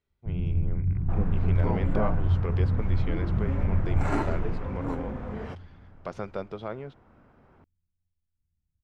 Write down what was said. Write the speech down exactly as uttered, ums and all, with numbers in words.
Y, y finalmente bajo sus propias condiciones pues de inmortales como robot pasan tantos años